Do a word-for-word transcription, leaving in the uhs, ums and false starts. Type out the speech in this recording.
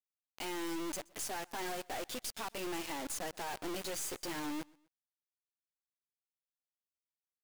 And so I finally, it keeps popping in my head, so I thought, let me just sit down